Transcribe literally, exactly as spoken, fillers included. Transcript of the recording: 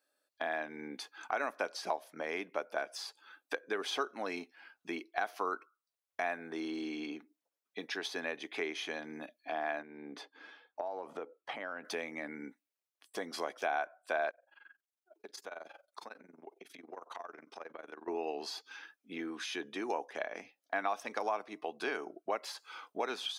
And I don't know if that's self-made, but that's th- there was certainly the effort and the interest in education and all of the parenting and things like that, that it's the Clinton, if you work hard and play by the rules, you should do okay. And I think a lot of people do. What's what is